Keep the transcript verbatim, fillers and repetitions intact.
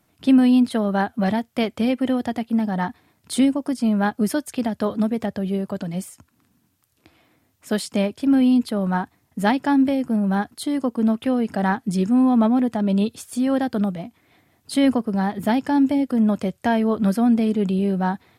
キム委員長は笑ってテーブルを叩きながら、中国人は嘘つきだと述べたということです。そしてキム委員長は、在韓米軍は中国の脅威から自分を守るために必要だと述べ、中国が在韓米軍の撤退を望んでいる理由は、